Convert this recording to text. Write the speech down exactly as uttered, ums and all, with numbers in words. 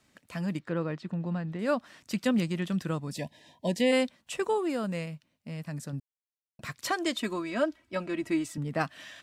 당을 이끌어갈지 궁금한데요. 직접 얘기를 좀 들어보죠. 어제 최고위원회 당선 박찬대 최고위원 연결이 돼 있습니다.